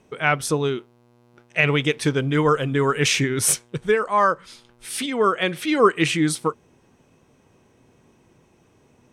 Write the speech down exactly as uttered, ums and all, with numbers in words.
absolute, and we get to the newer and newer issues, there are fewer and fewer issues for